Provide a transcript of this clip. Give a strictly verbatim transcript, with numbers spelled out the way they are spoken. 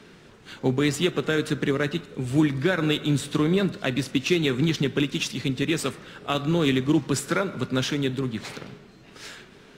ОБСЕ пытаются превратить в вульгарный инструмент обеспечения внешнеполитических интересов одной или группы стран в отношении других стран.